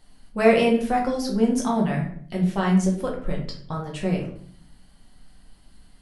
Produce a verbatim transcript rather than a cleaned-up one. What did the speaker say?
wherein Freckles wins honor and finds a footprint on the trail.